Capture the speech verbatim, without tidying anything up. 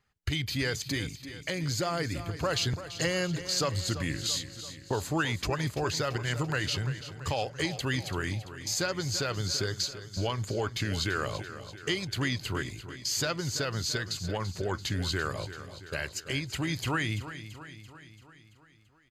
P T S D, anxiety, depression, and substance abuse. For free twenty-four seven information, call eight three three, seven seven six, one four two zero. eight three three, seven seven six, one four two zero. That's eight three three,